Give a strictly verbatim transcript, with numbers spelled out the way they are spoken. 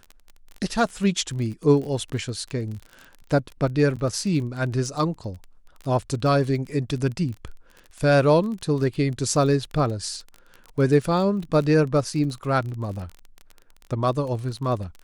It hath reached me, O auspicious king, that Badr Basim and his uncle, after diving into the deep, fared on till they came to Saleh's palace, where they found Badr Basim's grandmother, the mother of his mother,